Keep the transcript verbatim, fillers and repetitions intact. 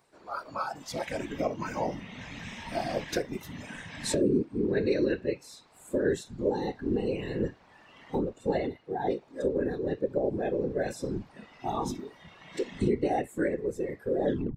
my body, so I got to develop my own uh, technique from there. So you win the Olympics, first black man on the planet, right? Yep. To win an Olympic gold medal in wrestling. Um, your dad, Fred, was there, correct?